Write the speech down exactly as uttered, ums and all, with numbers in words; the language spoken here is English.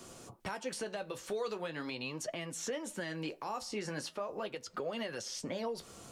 Patrick said that before the winter meetings, and since then, the offseason has felt like it's going at a snail's